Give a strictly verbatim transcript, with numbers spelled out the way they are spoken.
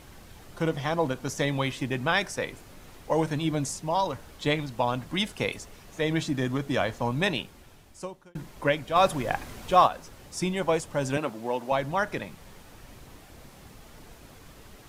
could have handled it the same way she did MagSafe, or with an even smaller James Bond briefcase, same as she did with the iPhone Mini. So could Greg Joswiak, Jaws, Senior Vice President of Worldwide Marketing.